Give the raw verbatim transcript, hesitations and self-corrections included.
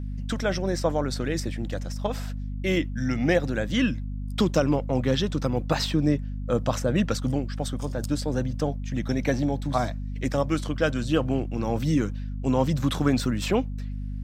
toute la journée sans voir le soleil, c'est une catastrophe. Et le maire de la ville, totalement engagé, totalement passionné euh, par sa ville, parce que bon, je pense que quand t'as deux cents habitants, tu les connais quasiment tous, ouais. Et t'as un peu ce truc-là de se dire, bon, on a envie, euh, on a envie de vous trouver une solution.